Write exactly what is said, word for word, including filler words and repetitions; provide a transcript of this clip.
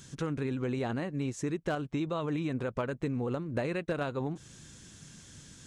மற்றொன்றில் வெளியான நீ சிரித்தால் தீபாவளி என்ற படத்தின் மூலம் டைரக்டராகவும்